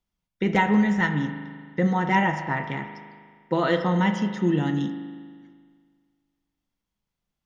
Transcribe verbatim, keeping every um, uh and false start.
به درون زمین، به مادرت برگرد، با اقامتی طولانی.